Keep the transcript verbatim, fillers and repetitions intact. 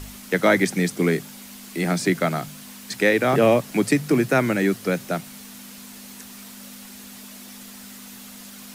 Ja kaikista niistä tuli ihan sikana skeidaa. Mutta sitten tuli tämmönen juttu, että